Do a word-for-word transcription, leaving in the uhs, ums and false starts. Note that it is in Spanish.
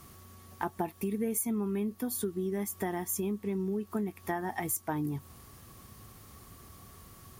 A partir de ese momento su vida estará siempre muy conectada a España.